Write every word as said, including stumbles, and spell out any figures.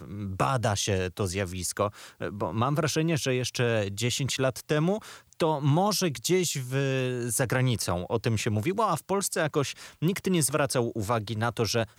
bada się to zjawisko, bo mam wrażenie, że jeszcze dziesięć lat temu to może gdzieś w, za granicą o tym się mówiło, a w Polsce jakoś nikt nie zwracał uwagi na to, że